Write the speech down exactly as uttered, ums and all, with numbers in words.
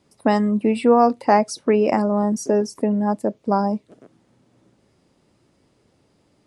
when usual tax-free allowances do not apply.